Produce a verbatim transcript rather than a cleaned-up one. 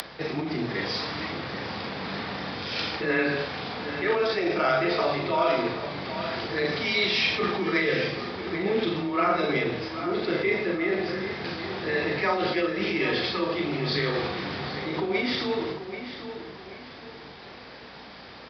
Het muito interesse. Eu, antes de entrar neste auditório, quis percorrer muito demoradamente, muito atentamente, aquelas galerias que estão aqui no museu. E com isto